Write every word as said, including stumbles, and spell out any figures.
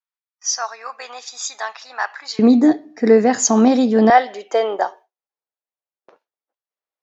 Sorio bénéficie d'un climat plus humide que le versant méridional du Tenda.